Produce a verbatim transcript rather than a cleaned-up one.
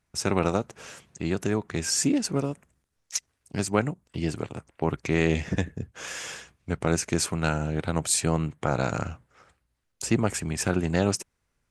ser verdad. Y yo te digo que sí es verdad, es bueno y es verdad, porque me parece que es una gran opción para, sí, maximizar el dinero.